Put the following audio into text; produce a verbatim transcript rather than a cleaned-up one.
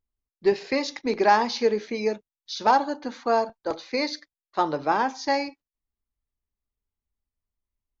De fiskmigraasjerivier soarget derfoar dat fisk fan de Waadsee